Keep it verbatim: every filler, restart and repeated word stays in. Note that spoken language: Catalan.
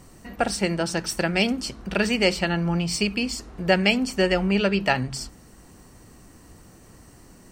El set per cent dels extremenys resideixen en municipis de menys de deu mil habitants.